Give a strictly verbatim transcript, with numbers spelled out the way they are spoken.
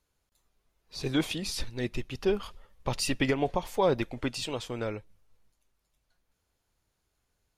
Ses deux fils, Nate et Peter, participent également parfois à des compétitions nationales.